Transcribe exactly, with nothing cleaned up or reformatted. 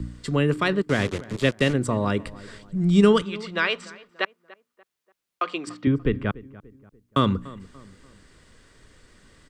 She wanted to fight the dragon. And Jeff Dennon's all like, you know what, you two knights? That's fucking stupid, guys. Um,